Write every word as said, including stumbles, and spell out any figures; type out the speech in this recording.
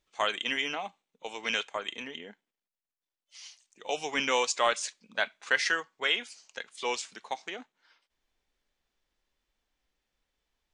part of the inner ear now. The oval window is part of the inner ear. The oval window starts that pressure wave that flows through the cochlea.